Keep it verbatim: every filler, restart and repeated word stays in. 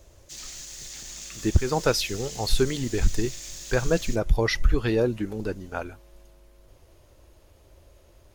Des présentations en semi-liberté permettent une approche plus réelle du monde animal.